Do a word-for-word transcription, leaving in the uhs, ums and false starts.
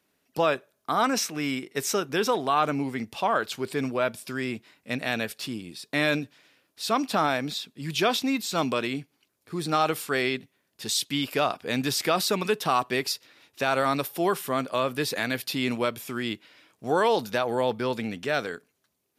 But honestly, it's a, there's a lot of moving parts within Web three and N F Ts. And sometimes you just need somebody who's not afraid to speak up and discuss some of the topics that are on the forefront of this N F T and Web three world that we're all building together.